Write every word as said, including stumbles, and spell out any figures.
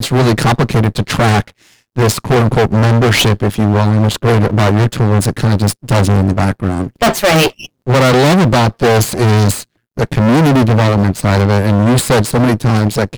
it's really complicated to track this quote-unquote membership, if you will, and what's great about your tool is it kind of just does it in the background. That's right. What I love about this is the community development side of it, and you said so many times, like,